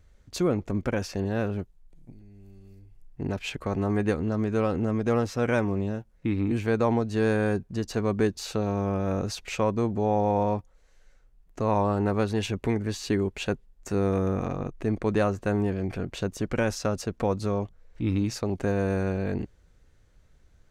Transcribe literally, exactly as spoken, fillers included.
czułem tą presję, nie? Że na przykład na, Medio, na, Medio, na Mediolan Sanremo, nie? Mhm. Już wiadomo, gdzie, gdzie trzeba być e, z przodu, bo to najważniejszy punkt wyścigu przed e, tym podjazdem, nie wiem, przed Cipressa czy Poggio. Mhm. Są te